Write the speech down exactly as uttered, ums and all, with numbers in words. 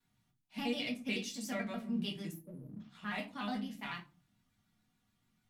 Hey, it's Paige DeSorbo from Giggly Squad. High quality fact